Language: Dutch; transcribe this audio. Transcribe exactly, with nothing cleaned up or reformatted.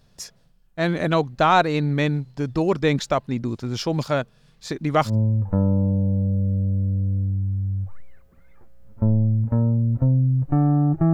En, en ook daarin men de doordenkstap niet doet. Dus sommigen die wachten.